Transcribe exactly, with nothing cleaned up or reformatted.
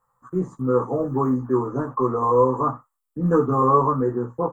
Prisme rhomboïdaux incolore, inodore mais de forte